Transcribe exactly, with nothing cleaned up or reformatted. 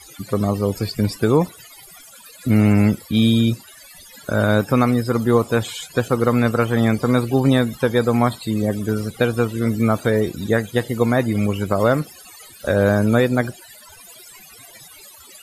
to nazwał, coś w tym stylu. I to na mnie zrobiło też, też ogromne wrażenie. Natomiast głównie te wiadomości, jakby też ze względu na to, jak, jakiego medium używałem, no jednak